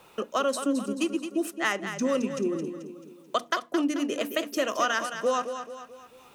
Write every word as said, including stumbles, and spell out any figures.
ora suuji ɗiɗi kufɗaɗi joni joni o takkodiri ɗi e feccere oras goto